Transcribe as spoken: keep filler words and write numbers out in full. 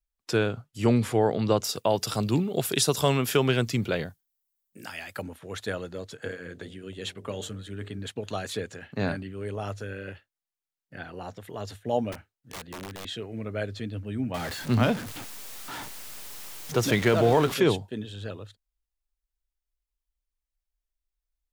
te jong voor om dat al te gaan doen? Of is dat gewoon veel meer een teamplayer? Nou ja, ik kan me voorstellen dat, uh, dat je wil Jesper Karlsson natuurlijk in de spotlight zetten. Ja. En die wil je laten, ja, laten, laten vlammen. Ja, die jongen die is om en nabij de twintig miljoen waard. Mm-hmm. Dat vind ik uh, behoorlijk veel. Dat vinden ze zelf.